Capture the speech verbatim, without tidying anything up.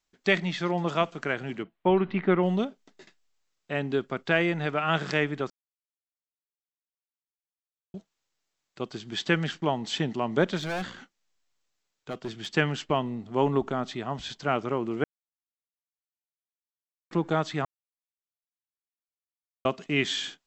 technische ronde gehad. We krijgen nu de politieke ronde. En de partijen hebben aangegeven dat dat is bestemmingsplan Sint-Lambertusweg. Dat is bestemmingsplan woonlocatie Hamsterstraat Roderweg. Locatie. Dat is